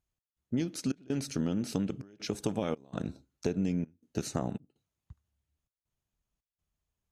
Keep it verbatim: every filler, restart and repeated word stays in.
Mutes little instruments on the bridge of the wire line, deadening the sound.